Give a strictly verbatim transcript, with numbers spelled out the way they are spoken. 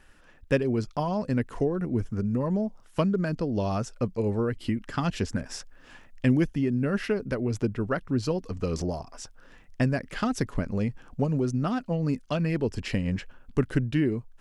that it was all in accord with the normal, fundamental laws of overacute consciousness, and with the inertia that was the direct result of those laws, and that consequently one was not only unable to change, but could do